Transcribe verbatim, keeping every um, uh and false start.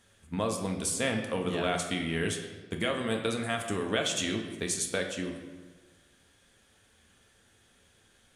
Muslim descent over the yeah. last few years, the government doesn't have to arrest you if they suspect you